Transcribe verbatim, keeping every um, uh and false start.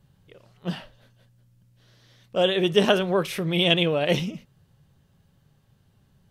you know. But it hasn't worked for me anyway.